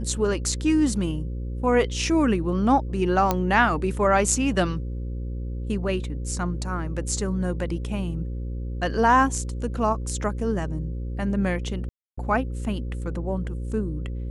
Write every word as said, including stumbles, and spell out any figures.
will excuse me, for it surely will not be long now before I see them." He waited some time, but still nobody came. At last the clock struck eleven, and the merchant, quite faint for the want of food,